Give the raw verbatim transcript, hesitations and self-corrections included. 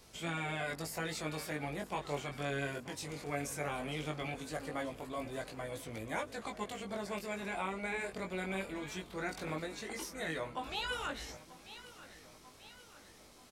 że dostali się do Sejmu nie po to, żeby być influencerami, żeby mówić, jakie mają poglądy, jakie mają sumienia, tylko po to, żeby rozwiązywać realne problemy ludzi, które w tym momencie istnieją. O miłość!